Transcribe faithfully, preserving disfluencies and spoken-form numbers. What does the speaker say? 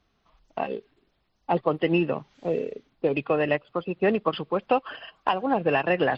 al, al contenido eh, teórico de la exposición y, por supuesto, algunas de las reglas